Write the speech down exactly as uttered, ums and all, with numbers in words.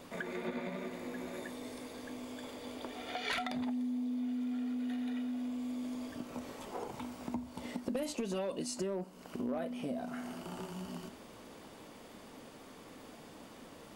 The best result is still right here.